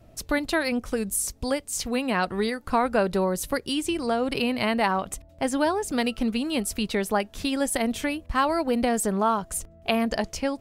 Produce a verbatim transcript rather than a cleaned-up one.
Sprinter includes split swing-out rear cargo doors for easy load in and out, as well as many convenience features like keyless entry, power windows and locks, and a tilt